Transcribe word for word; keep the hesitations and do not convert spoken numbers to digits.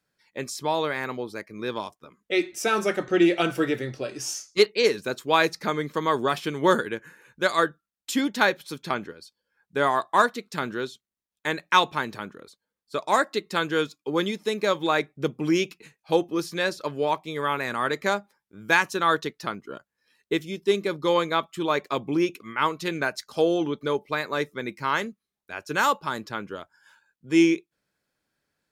and smaller animals that can live off them. It sounds like a pretty unforgiving place. It is. That's why it's coming from a Russian word. There are two types of tundras. There are Arctic tundras and alpine tundras. So Arctic tundras, when you think of like the bleak hopelessness of walking around Antarctica, that's an Arctic tundra. If you think of going up to like a bleak mountain that's cold with no plant life of any kind, that's an alpine tundra. The